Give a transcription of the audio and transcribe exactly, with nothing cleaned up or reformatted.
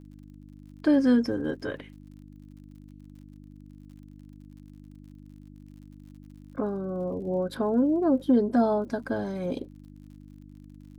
对对对对对。呃，我从幼稚园到大概